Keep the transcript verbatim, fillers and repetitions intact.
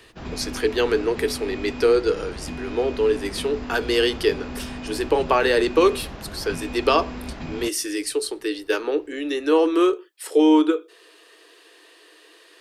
On sait très bien maintenant quelles sont les méthodes, euh, visiblement, dans les élections américaines. Je n'osais pas en parler à l'époque, parce que ça faisait débat, mais ces élections sont évidemment une énorme fraude.